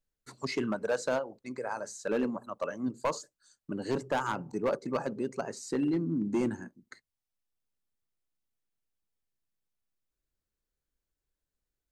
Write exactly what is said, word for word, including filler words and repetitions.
بتخش المدرسة وبنجري على السلالم واحنا طالعين الفصل من غير تعب. دلوقتي الواحد بيطلع السلم بينهج.